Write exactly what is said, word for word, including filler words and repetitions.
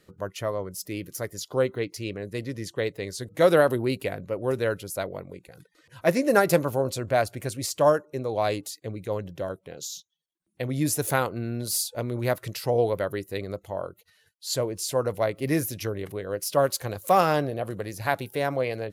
Marcello and Steve. It's like this great, great team, and they do these great things. So go there every weekend, but we're there just that one weekend. I think the nighttime performances are best because we start in the light and we go into darkness. And we use the fountains. I mean, we have control of everything in the park. So it's sort of like, it is the journey of Lear. It starts kind of fun and everybody's a happy family. And then